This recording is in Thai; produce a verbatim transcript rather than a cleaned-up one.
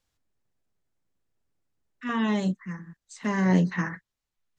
ใช่ค่ะใช่ค่ะ